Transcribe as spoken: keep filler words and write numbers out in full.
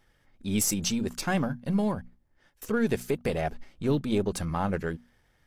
E C G with timer, and more. Through the Fitbit app, you'll be able to monitor